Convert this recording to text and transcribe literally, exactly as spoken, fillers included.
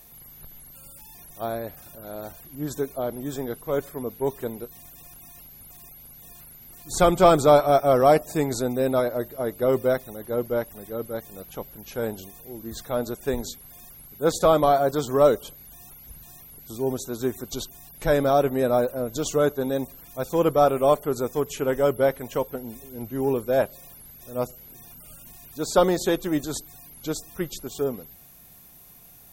I uh, used it, I'm using a quote from a book, and sometimes I, I, I write things and then I, I, I go back and I go back and I go back and I chop and change and all these kinds of things. This time I, I just wrote. It was almost as if it just came out of me, and I, and I just wrote, and then I thought about it afterwards. I thought, should I go back and chop and, and do all of that? And I just something said to me, just just preach the sermon.